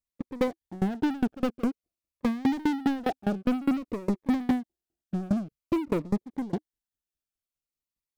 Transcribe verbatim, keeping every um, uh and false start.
ആദ്യ മത്സരത്തിൽ കാമറൂണിനോട് അർജന്റീന തോൽക്കുമെന്ന് ഞാൻ ഒട്ടും പ്രതീക്ഷിച്ചില്ല.